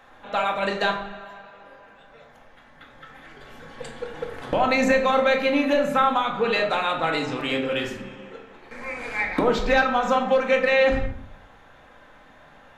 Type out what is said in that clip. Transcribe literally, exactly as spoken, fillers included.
তাড়াতাড়ি যা। নিজে করবে কি নিজের জামা খুলে তাড়াতাড়ি জড়িয়ে ধরেছে। কুষ্টিয়ার মাজামপুর গেটে